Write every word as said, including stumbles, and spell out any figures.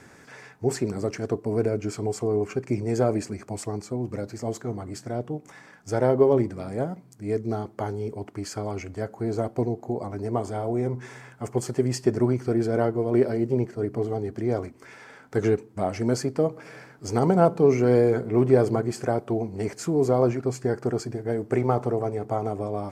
Musím na začiatok povedať, že som oslovil všetkých nezávislých poslancov z bratislavského magistrátu. Zareagovali dvaja. Jedna pani odpísala, že ďakuje za ponuku, ale nemá záujem. A v podstate vy ste druhí, ktorí zareagovali a jediní, ktorí pozvanie prijali. Takže vážime si to. Znamená to, že ľudia z magistrátu nechcú o záležitostiach, ktoré si týkajú primátorovania pána Vala,